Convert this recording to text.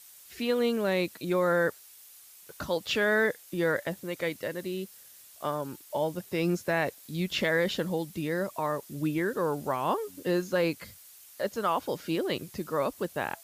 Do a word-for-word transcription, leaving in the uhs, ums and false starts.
feeling like your culture, your ethnic identity, um, all the things that you cherish and hold dear are weird or wrong is like, it's an awful feeling to grow up with that.